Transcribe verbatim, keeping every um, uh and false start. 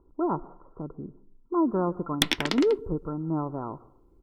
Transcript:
"West," said he. "My girls are going to start a newspaper in Millville.